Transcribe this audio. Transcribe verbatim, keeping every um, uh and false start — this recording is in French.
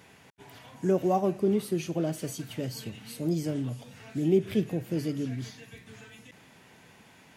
Le roi reconnut ce jour-là sa situation, son isolement, le mépris qu'on faisait de lui.